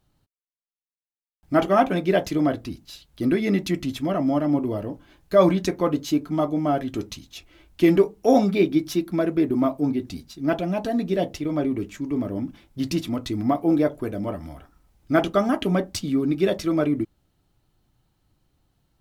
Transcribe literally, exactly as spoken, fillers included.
Ng'ato ka ng'ato nigi ratiro mar tich, kendo yiene tiyo tich moro amora modwaro ka orite kod chik mago mar rito tich, kendo onge gi chik mar bedo ma onge tich. Ng'ato ang'ata nigi ratiro mar yudo chudo marom gi tich motimo ma onge akweda moro amora. Ng'ato ka ng'ato matiyo nigi ratiro mar yudo